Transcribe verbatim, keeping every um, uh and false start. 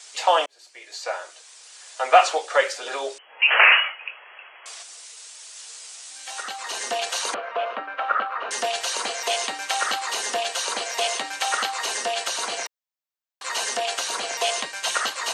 times the speed of sound. And that's what creates the little